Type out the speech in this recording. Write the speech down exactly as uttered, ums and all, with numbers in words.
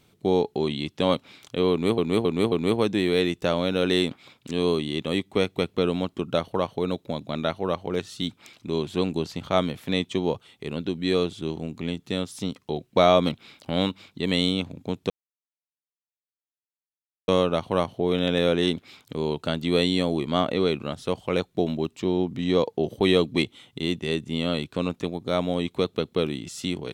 ko oye ton e no e no e no e do e ta won no le oye no ikwe kwe pe lo moto da khura kho no kwa gwanda khura kho le si do zongo sin ha me fine chubo e no do bi ozo hungliten sin o pa me on ye me hun la khura kho ne le le o kanji wa yin we ma e we do na so khole pombo cho bi o khoyo gbe e de diyan ikono te ko ga mo ikwe pe pe lo si we